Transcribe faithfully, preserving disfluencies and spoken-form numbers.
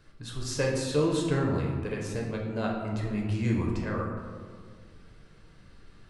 This was said so sternly that it sent McNutt into an ague of terror.